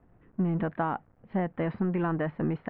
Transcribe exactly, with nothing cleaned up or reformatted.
niin tota, se, että jos on tilanteessa, missä